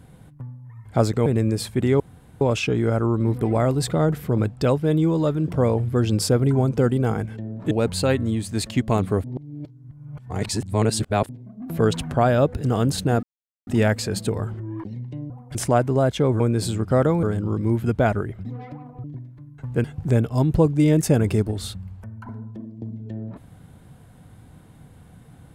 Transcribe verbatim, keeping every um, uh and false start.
How's it going? In this video, I'll show you how to remove the wireless card from a Dell Venue eleven Pro version seventy-one thirty-nine. The website and use this coupon for a exit bonus about. First, pry up and unsnap the access door. And slide the latch over when this is Ricardo and remove the battery. Then, then unplug the antenna cables.